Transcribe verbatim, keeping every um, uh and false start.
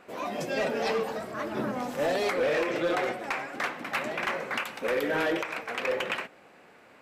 Very good. Very nice.